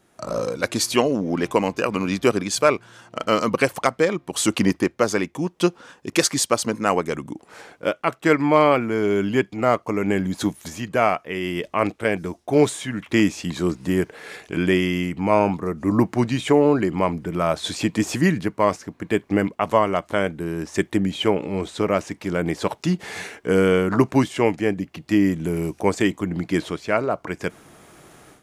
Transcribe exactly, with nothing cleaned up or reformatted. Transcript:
euh, la question ou les commentaires de nos auditeurs Idriss Fall. Un, un bref rappel pour ceux qui n'étaient pas à l'écoute. Et qu'est-ce qui se passe maintenant à Ouagadougou? euh, Actuellement, le lieutenant-colonel Youssouf Zida est en train de consulter, si j'ose dire, les membres de l'opposition, les membres de la société civile. Je pense que peut-être même avant la fin de cette émission, on saura ce qu'il en est sorti. Euh, l'opposition vient de quitter le Conseil économique et social après cette